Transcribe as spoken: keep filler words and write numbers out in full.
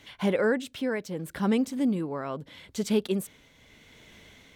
had urged Puritans coming to the New World to take in